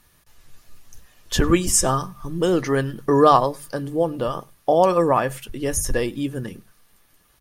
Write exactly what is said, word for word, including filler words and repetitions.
Teresa, Mildred, Ralph and Wanda all arrived yesterday evening.